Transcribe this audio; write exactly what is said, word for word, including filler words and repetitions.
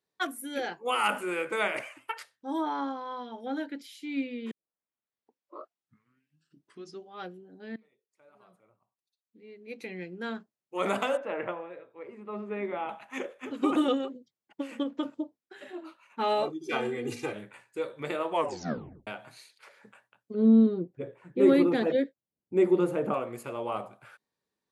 袜子，袜子，对。哇，我勒个去！裤子、袜子，哎，猜得好，猜得好。你你整人呢？我哪有整人？我我一直都是这个啊。好，你想一个，你想一个，这没想到忘记了。嗯，因为感觉内裤都猜到了，没猜到袜子。